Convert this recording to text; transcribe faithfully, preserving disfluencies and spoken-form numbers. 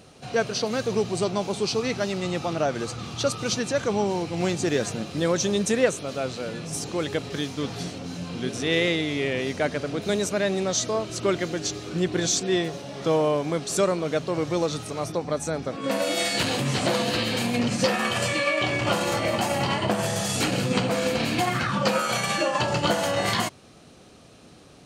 Я пришел на эту группу, заодно послушал их, они мне не понравились. Сейчас пришли те, кому, кому интересно. Мне очень интересно даже, сколько придут людей и как это будет. Но несмотря ни на что, сколько бы ни пришли, то мы все равно готовы выложиться на сто процентов.